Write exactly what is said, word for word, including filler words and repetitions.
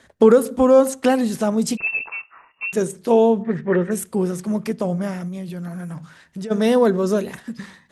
Puros, puros, claro, yo estaba muy chiquita, entonces todo, pues puros excusas, como que todo me da miedo. Yo, no, no, no, yo me devuelvo sola.